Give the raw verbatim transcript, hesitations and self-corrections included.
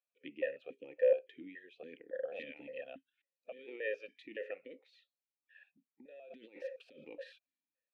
begins with like a two years later or yeah. something, you know. So is it two different books? No, there's like sub books.